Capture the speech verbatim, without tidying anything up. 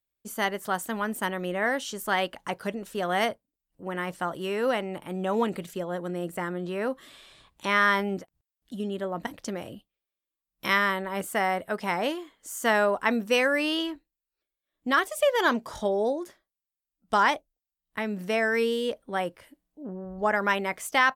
She said it's less than one centimeter. She's like, I couldn't feel it when I felt you, and, and no one could feel it when they examined you. And you need a lumpectomy. And I said, okay. So I'm very, not to say that I'm cold, but I'm very like, what are my next steps?